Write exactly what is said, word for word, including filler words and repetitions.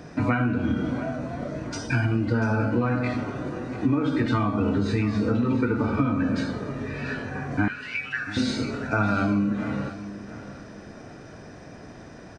Vanden, and uh, like most guitar builders, he's a little bit of a hermit, and he lives um,